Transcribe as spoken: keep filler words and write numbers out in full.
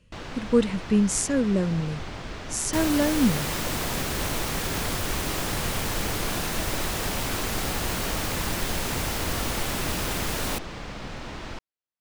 It would have been so lonely, so lonely.